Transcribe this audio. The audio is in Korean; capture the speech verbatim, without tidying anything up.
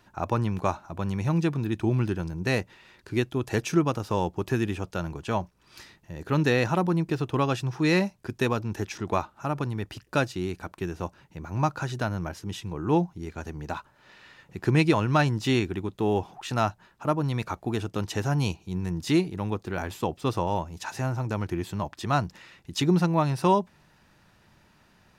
아버님과 아버님의 형제분들이 도움을 드렸는데 그게 또 대출을 받아서 보태드리셨다는 거죠. 예, 그런데 할아버님께서 돌아가신 후에 그때 받은 대출과 할아버님의 빚까지 갚게 돼서 막막하시다는 말씀이신 걸로 이해가 됩니다. 금액이 얼마인지 그리고 또 혹시나 할아버님이 갖고 계셨던 재산이 있는지 이런 것들을 알 수 없어서 자세한 상담을 드릴 수는 없지만 지금 상황에서